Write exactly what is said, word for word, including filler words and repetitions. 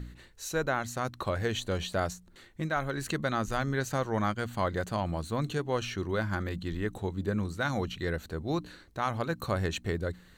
سه درصد کاهش داشته است. این در حالی است که به نظر می‌رسد رونق فعالیت آمازون که با شروع همه‌گیری کووید نوزده اوج گرفته بود، در حال کاهش پیدا